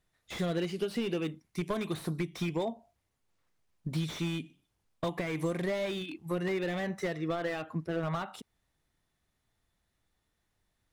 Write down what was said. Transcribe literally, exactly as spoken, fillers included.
ci sono delle situazioni dove ti poni questo obiettivo, dici ok, vorrei, vorrei veramente arrivare a comprare una macchina,